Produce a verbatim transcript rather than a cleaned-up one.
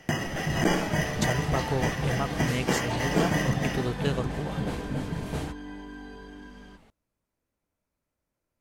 Txalupako emakumeek zainduta aurkitu dute gorpua.